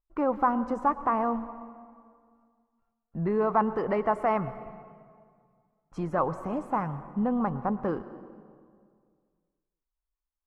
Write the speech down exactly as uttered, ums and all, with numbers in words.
kêu van cho Jacques. Đưa văn tự đây ta xem. Chị dậu xé sàng nâng mảnh văn tự.